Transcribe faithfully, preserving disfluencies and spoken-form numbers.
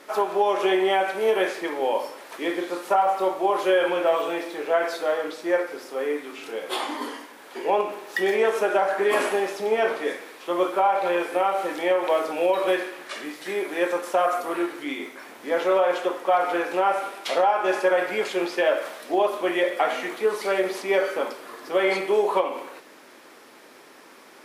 Царство Божие не от мира сего, и это Царство Божие мы должны стяжать в своем сердце, в своей душе. Он смирился до крестной смерти, чтобы каждый из нас имел возможность вести это Царство любви. Я желаю, чтобы каждый из нас радость родившимся Господе ощутил своим сердцем, своим духом,